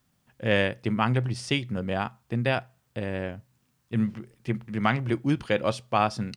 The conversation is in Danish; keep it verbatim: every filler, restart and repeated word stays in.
Øh, det mangler at blive set noget mere. Den der, øh, det, det mangler at blive udbredt, også bare sådan